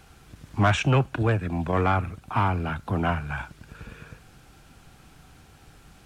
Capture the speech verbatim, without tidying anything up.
mas no pueden volar ala con ala.